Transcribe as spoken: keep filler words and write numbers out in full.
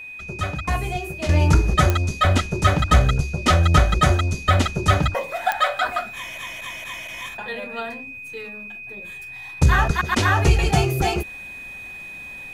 Happy Thanksgiving. Ready? One, two, three. Happy Thanksgiving.